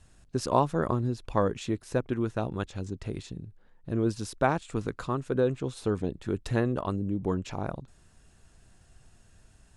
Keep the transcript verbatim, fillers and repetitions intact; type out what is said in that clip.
This offer on his part she accepted without much hesitation, and was dispatched with a confidential servant to attend on the newborn child.